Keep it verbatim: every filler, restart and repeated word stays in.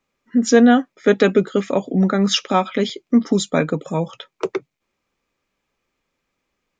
Sinne wird der Begriff auch umgangssprachlich im Fußball gebraucht.